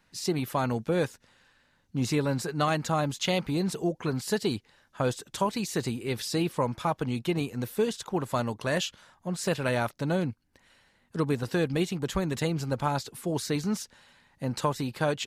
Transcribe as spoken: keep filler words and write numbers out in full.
semi-final berth. New Zealand's nine times champions Auckland City host Toti City F C from Papua New Guinea in the first quarter-final clash on Saturday afternoon. It'll be the third meeting between the teams in the past four seasons, and Toti coach